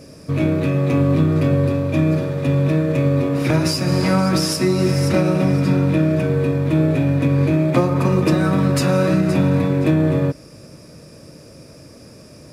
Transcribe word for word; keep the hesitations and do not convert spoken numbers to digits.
Fasten your seatbelt, buckle down tight.